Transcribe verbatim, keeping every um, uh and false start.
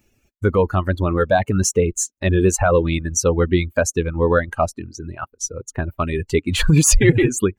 the Gold Conference one. We're back in the States and it is Halloween. And so we're being festive and we're wearing costumes in the office. So it's kind of funny to take each other seriously.